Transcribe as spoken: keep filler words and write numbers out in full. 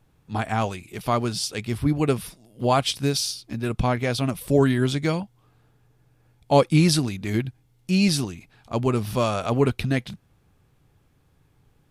my alley. If I was like, if we would have watched this and did a podcast on it four years ago, oh, easily, dude, easily, I would have, uh, I would have connected